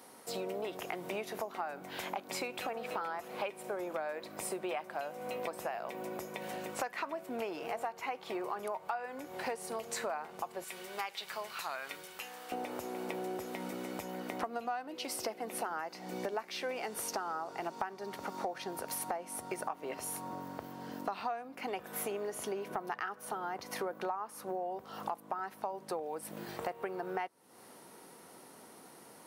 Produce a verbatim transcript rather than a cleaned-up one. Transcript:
Unique and beautiful home at two twenty-five Heytesbury Road, Subiaco, for sale. So come with me as I take you on your own personal tour of this magical home. From the moment you step inside, the luxury and style and abundant proportions of space is obvious. The home connects seamlessly from the outside through a glass wall of bifold doors that bring the magic